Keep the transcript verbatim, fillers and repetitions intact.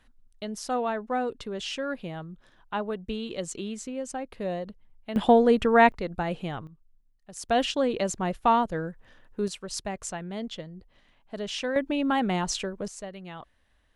and so I wrote to assure him I would be as easy as I could and wholly directed by him, especially as my father, whose respects I mentioned, had assured me my master was setting out